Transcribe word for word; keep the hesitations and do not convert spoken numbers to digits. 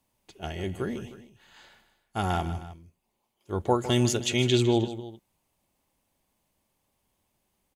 I agree. Um, the report claims that changes will